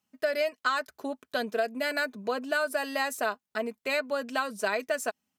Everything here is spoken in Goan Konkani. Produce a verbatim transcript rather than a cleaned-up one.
तरेन आत खूब तंत्रज्ञानांत बदलाव जाल्ले आसा आनी ते बदलाव जायत आसा